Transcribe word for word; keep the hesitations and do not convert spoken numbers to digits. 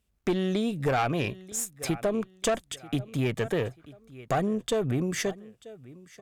पिल्लीग्रामे स्थितं चर्च् इत्येतत् पञ्चविंशत्